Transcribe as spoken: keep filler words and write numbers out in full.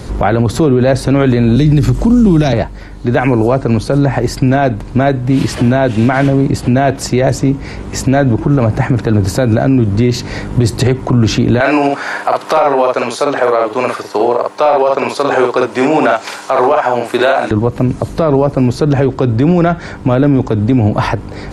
وعلى مستوى الولايات سنعلن لجنة في كل ولاية لدعم القوات المسلحة، إسناد مادي، إسناد معنوي، إسناد سياسي، إسناد بكل ما تحمل كلمة إسناد، لأنه الجيش بيستحق كل شيء، لأنه أبطال القوات المسلحة يرابطون في الثغور، أبطال القوات المسلحة يقدمون أرواحهم فداء للوطن، أبطال القوات المسلحة يقدمون ما لم يقدمه أحد.